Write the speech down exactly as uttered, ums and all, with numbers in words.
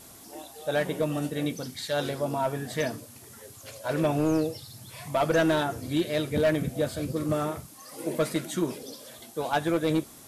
તલાટી કમ મંત્રીની પરીક્ષા લેવામાં આવેલ છે. હાલમાં હું બાબરાના વી એલ ગેલાણી વિદ્યા સંકુલમાં ઉપસ્થિત છું. તો આજરોજ અહીં